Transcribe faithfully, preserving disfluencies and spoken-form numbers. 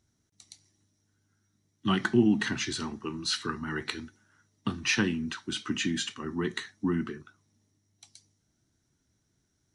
Like all Cash's albums for American, Unchained was produced by Rick Rubin.